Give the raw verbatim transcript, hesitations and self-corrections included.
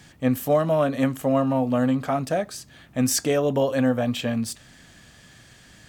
in formal and informal learning contexts, and scalable interventions.